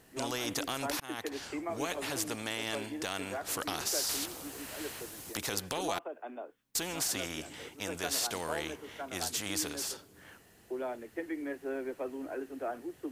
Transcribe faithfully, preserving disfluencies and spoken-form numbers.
to unpack what has the man done for us. Because Boaz, soon see in this story, is Jesus.